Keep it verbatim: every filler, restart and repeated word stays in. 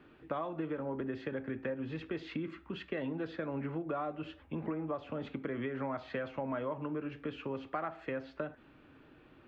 Tal deverão obedecer a critérios específicos que ainda serão divulgados, incluindo ações que prevejam acesso ao maior número de pessoas para a festa